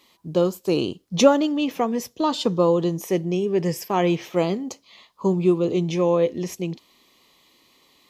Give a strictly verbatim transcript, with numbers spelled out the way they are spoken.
Doste, joining me from his plush abode in Sydney with his furry friend, whom you will enjoy listening to.